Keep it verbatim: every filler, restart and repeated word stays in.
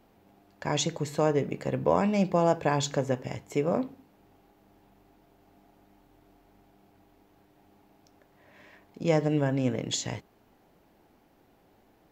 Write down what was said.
kašiku sode bikarbone i pola praška za pecivo. Jedan vanilin šećer.